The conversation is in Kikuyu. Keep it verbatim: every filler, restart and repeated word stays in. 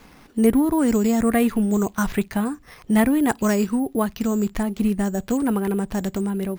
Nĩruo rũĩ rũrĩa rũraihu mũno Afrika na rwĩna ũraihu wa kilomita ngiri ithathatũ na magana matandatũ ma mĩrongo